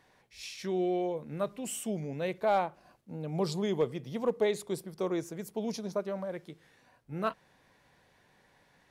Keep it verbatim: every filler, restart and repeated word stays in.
що на ту суму, на яка можлива від європейської співтовариства, від Сполучених Штатів Америки, на